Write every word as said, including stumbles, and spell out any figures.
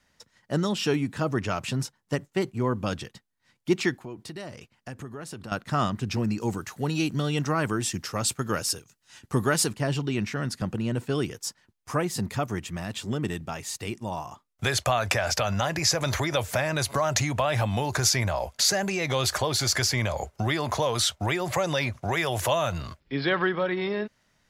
and they'll show you coverage options that fit your budget. Get your quote today at Progressive dot com to join the over twenty-eight million drivers who trust Progressive. Progressive Casualty Insurance Company and Affiliates. Price and coverage match limited by state law. This podcast on ninety-seven point three The Fan is brought to you by Jamul Casino, San Diego's closest casino. Real close, real friendly, real fun. Is everybody in?